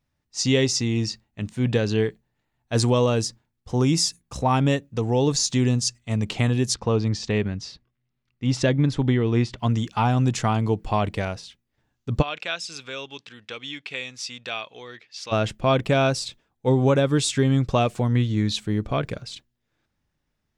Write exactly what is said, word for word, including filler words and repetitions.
C I Cs, and Food Desert, as well as police, climate, the role of students, and the candidates' closing statements. These segments will be released on the Eye on the Triangle podcast. The podcast is available through W K N C dot org slash podcast or whatever streaming platform you use for your podcast.